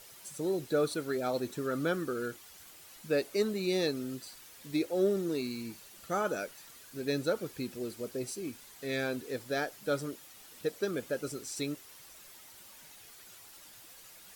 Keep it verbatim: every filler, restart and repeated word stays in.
It's a little dose of reality to remember that in the end, the only product that ends up with people is what they see. And if that doesn't hit them, if that doesn't sink